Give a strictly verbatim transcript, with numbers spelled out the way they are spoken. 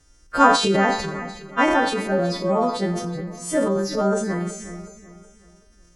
Caught you that time. I thought you fellows were all gentlemen, civil as well as nice.